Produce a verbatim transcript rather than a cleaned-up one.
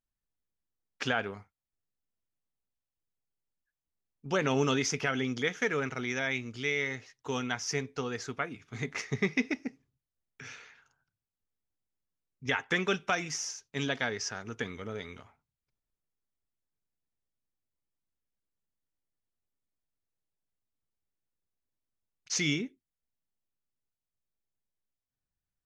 Claro. Bueno, uno dice que habla inglés, pero en realidad es inglés con acento de su país. Ya, tengo el país en la cabeza. Lo tengo, lo tengo. Sí,